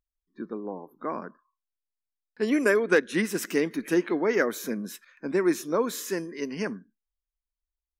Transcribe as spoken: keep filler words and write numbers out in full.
to the law of God. And you know that Jesus came to take away our sins, and there is no sin in him.